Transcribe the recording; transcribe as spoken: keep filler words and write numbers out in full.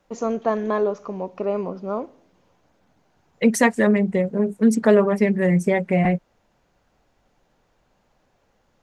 son tan malos como creemos, ¿no? Exactamente. Un, un psicólogo siempre decía que hay